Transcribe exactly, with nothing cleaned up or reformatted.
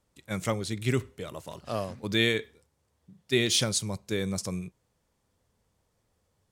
en framgångsrik grupp i alla fall. Ja. Och det, det känns som att det är nästan